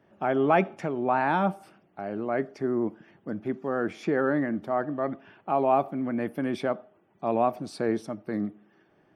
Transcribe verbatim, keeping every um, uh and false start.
I like to laugh. I like to, when people are sharing and talking about it, I'll often, when they finish up, I'll often say something